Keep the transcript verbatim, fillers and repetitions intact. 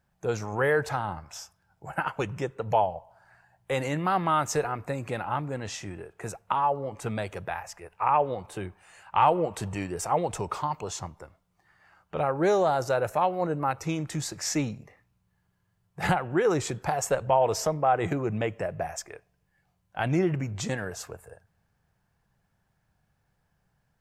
Those rare times when I would get the ball. And in my mindset, I'm thinking, I'm going to shoot it because I want to make a basket. I want to, I want to do this. I want to accomplish something. But I realized that if I wanted my team to succeed, then I really should pass that ball to somebody who would make that basket. I needed to be generous with it.